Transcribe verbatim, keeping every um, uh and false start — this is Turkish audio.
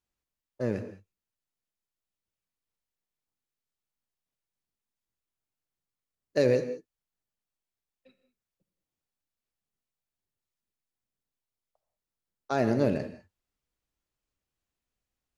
Evet. Evet. Aynen öyle.